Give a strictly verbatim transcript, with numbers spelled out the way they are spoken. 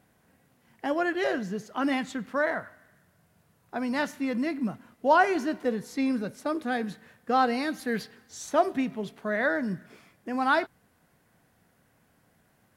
And what it is, it's unanswered prayer. I mean, that's the enigma. Why is it that it seems that sometimes God answers some people's prayer, and then when I